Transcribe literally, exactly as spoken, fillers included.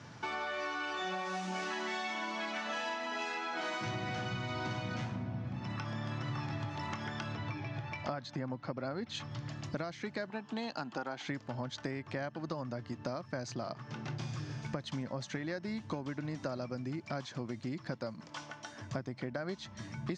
ਅੱਜ ਦੀਆਂ ਮੁੱਖ ਖਬਰਾਂ ਵਿੱਚ ਰਾਸ਼ਟਰੀ ਕੈਬਨਿਟ ਨੇ ਅੰਤਰਰਾਸ਼ਟਰੀ ਪਹੁੰਚ ਤੇ ਕੈਪ ਵਧਾਉਣ ਦਾ ਕੀਤਾ ਫੈਸਲਾ। ਪੱਛਮੀ ਆਸਟ੍ਰੇਲੀਆ ਦੀ ਕੋਵਿਡ ਉੱਨੀ ਤਾਲਾਬੰਦੀ ਅੱਜ ਹੋਵੇਗੀ ਖਤਮ। ਅਤੇ ਖੇਡਾਂ ਵਿੱਚ ਇਸ